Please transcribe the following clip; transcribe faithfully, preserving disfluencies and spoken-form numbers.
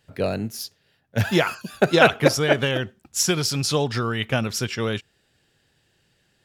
guns. Yeah, yeah, because they they're citizen soldiery kind of situation.